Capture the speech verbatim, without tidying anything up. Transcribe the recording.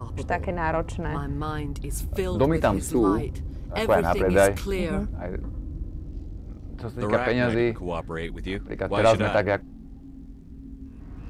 Už také náročné. Domy tam sú, ako aj na predaj. Aj čo sa týka peňazí, teraz sme tak, jak